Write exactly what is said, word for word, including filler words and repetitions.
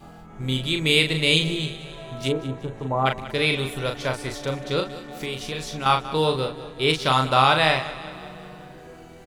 मिगी मेद नेईं ही जे इस स्मार्ट घरेलू सुरक्षा सिस्टम च फेशियल शनाखत होग। एह् शानदार ऐ!